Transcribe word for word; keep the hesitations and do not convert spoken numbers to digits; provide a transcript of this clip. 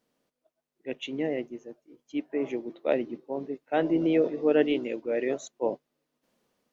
Gacinya yagize ati “Ikipe ije gutwara igikombe kandi niyo ihora ari intego ya Rayon Sports